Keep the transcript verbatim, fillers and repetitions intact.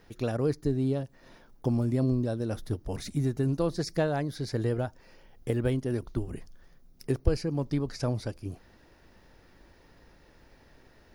declaró este día como el Día Mundial de la Osteoporosis. Y desde entonces cada año se celebra el veinte de octubre. Es por ese motivo que estamos aquí.